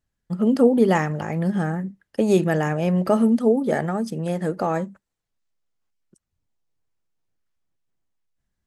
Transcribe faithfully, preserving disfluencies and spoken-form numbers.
Hứng thú đi làm lại nữa hả? Cái gì mà làm em có hứng thú vậy? Nói chị nghe thử coi.